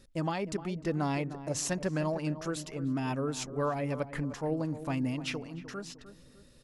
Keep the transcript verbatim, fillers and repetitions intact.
Am I to be denied a sentimental interest in matters where I have a controlling financial interest?